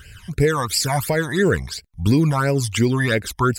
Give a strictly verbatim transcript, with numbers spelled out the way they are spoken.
pair of sapphire earrings. Blue Nile's jewelry experts